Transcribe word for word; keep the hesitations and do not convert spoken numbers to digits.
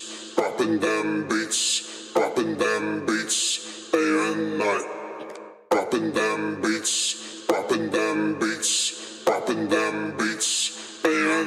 Popping them beats, popping them beats, day and night. Popping them beats, popping them beats, popping them beats, day and night.